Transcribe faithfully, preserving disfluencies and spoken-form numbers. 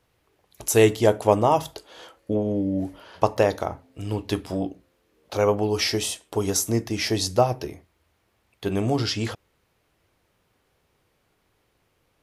Це як і Акванавт у Патека. Ну, типу, треба було щось пояснити і щось дати. Ти не можеш їхати